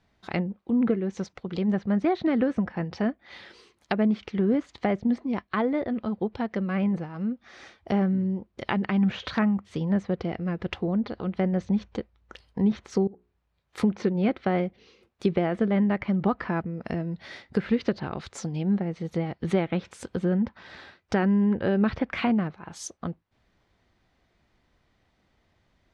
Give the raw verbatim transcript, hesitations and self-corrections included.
ein ungelöstes Problem, das man sehr schnell lösen könnte, aber nicht löst, weil es müssen ja alle in Europa gemeinsam ähm, an einem Strang ziehen. Das wird ja immer betont. Und wenn das nicht, nicht so funktioniert, weil diverse Länder keinen Bock haben, ähm, Geflüchtete aufzunehmen, weil sie sehr, sehr rechts sind, dann äh, macht halt keiner was. Und